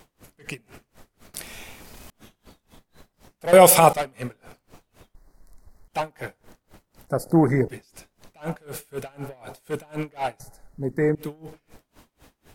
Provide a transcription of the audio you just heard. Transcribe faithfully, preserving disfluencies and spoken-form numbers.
beginnen. Treuer Vater im Himmel, danke, dass du hier bist. Danke für dein Wort, für deinen Geist, mit dem du